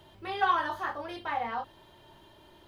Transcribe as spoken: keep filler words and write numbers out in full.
ไม่รอแล้วค่ะต้องรีบไปแล้ว